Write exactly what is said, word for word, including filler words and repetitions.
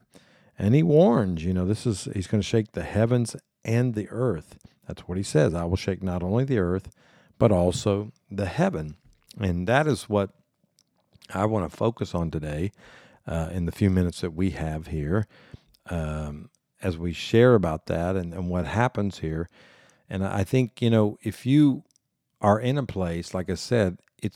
And he warns, you know, this is, he's going to shake the heavens and the earth. That's what he says. I will shake not only the earth, but also the heaven. And that is what I want to focus on today uh, in the few minutes that we have here um, as we share about that and, and what happens here. And I think, you know, if you are in a place, like I said, it's